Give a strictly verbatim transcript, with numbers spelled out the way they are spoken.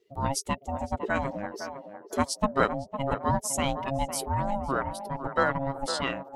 I stepped into the pilot house, touched the boat, and the boat sank amid swirling waters toward the bottom of the shaft.